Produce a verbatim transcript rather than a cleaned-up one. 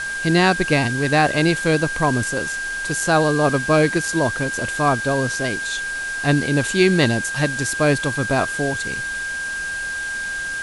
He now began, without any further promises, to sell a lot of bogus lockets at five dollars each, and in a few minutes had disposed of about forty.